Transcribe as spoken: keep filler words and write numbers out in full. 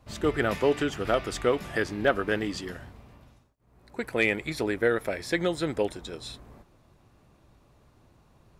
Scoping out voltage without the scope has never been easier. Quickly and easily verify signals and voltages.